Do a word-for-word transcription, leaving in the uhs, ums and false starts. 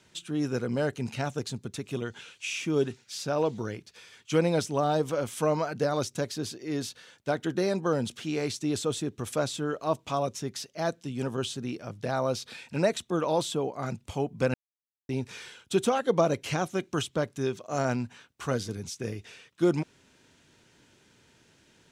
history that American Catholics in particular should celebrate. Joining us live from Dallas, Texas is Doctor Dan Burns, P H D, Associate Professor of Politics at the University of Dallas, and an expert also on Pope Benedict the sixteenth, to talk about a Catholic perspective on President's Day. Good morning.